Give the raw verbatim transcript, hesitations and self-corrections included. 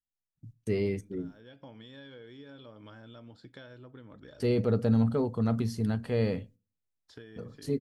Sí, sí. Mientras haya comida y bebida, lo demás en la música es lo primordial. Sí, pero tenemos que buscar una piscina que, Sí, sí. sí,